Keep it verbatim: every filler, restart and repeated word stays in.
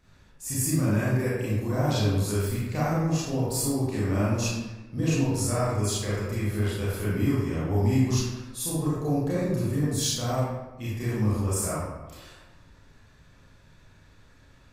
Sisimananga encoraja-nos a ficarmos com a pessoa que amamos, mesmo apesar das expectativas da família ou amigos sobre com quem devemos estar e ter uma relação.